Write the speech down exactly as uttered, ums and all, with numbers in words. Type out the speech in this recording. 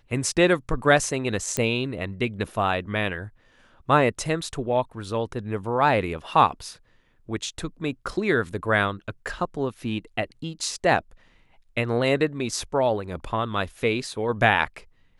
Instead of progressing in a sane and dignified manner, my attempts to walk resulted in a variety of hops, which took me clear of the ground a couple of feet at each step and landed me sprawling upon my face or back,